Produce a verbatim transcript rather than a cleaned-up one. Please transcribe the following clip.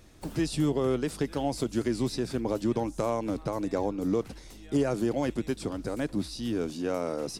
Coupé sur euh, les fréquences du réseau C F M Radio dans le Tarn, Tarn et Garonne, Lot et Aveyron, et peut-être sur internet aussi euh, via C